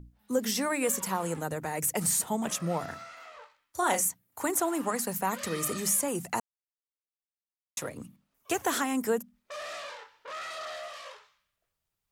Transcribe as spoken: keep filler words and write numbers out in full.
luxurious Italian leather bags, and so much more. Plus, Quince only works with factories that use safe manufacturing. Get the high-end goods